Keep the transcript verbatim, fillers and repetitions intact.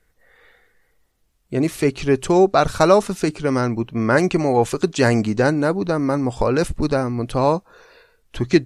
یعنی فکر تو برخلاف فکر من بود. من که موافق جنگیدن نبودم، من مخالف بودم، منتها تو که